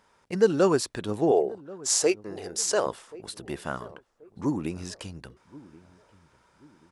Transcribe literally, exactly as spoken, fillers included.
In the lowest pit of all, Satan himself was to be found, ruling his kingdom.